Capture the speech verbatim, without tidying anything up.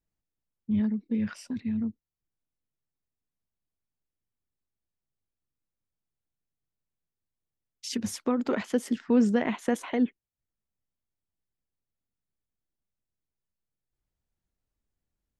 يا رب يخسر يا رب. ماشي، بس برضو احساس الفوز ده احساس حلو.